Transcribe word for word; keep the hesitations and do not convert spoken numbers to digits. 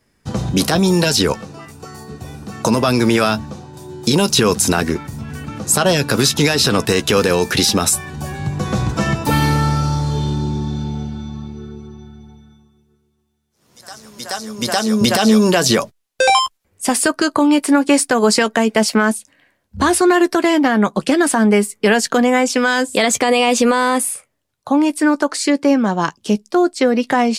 ビタミンラジオ。この番組は命をつなぐサラヤ株式会社の提供でお送りします。ビタミン、ビタミン、ビタミンラジオ。早速今月のゲストをご紹介いたします。パーソナルトレーナーのオキャナさんです。よろしくお願いします。よろしくお願いします。今月の特集テーマは血糖値を理解